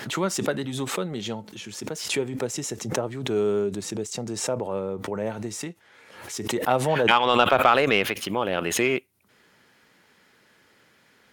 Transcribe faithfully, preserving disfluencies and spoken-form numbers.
Tu vois, c'est pas des lusophones, mais j'ai, je sais pas si tu as vu passer cette interview de, de Sébastien Desabre pour la R D C. C'était avant la. Ah, on n'en a pas parlé, mais effectivement, la R D C.